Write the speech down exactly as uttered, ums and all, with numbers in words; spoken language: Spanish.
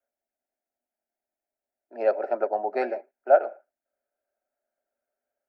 Mira, por ejemplo, con Bukele, claro.